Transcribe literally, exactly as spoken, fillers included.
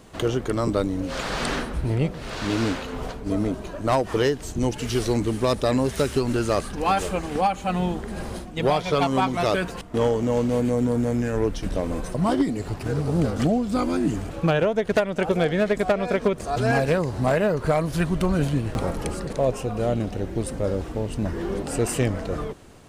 Că zic că n-am dat nimic. Nimic? Nimic. Nimic. N-au preț, nu știu ce s-a întâmplat anul ăsta, că e un dezastru. Oașa, oașa nu ne bagă capac la tot. Nu, nu, nu, nu, nu, nu, nu, rocit anul ăsta. Mai bine că nu, nu, dar mai bine. Mai rău decât anul trecut, mai bine decât anul trecut? Mai rău, mai rău, că anul trecut o mers bine. Față de anii trecuți care au fost, nu, se simte.